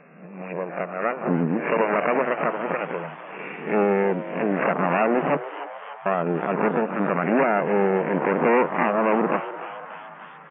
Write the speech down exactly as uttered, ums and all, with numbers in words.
muy buen carnaval, uh-huh. Pero en la calle prácticamente no queda. Eh, el carnaval es al, al puerto de Santa María, eh, el puerto ha dado brujas.